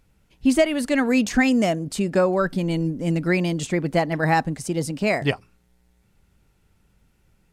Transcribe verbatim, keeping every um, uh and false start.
He said he was going to retrain them to go working in, in the green industry, but that never happened because he doesn't care. Yeah.